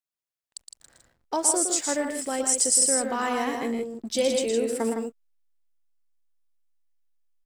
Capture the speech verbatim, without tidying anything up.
Also chartered flights to Surabaya and Jeju from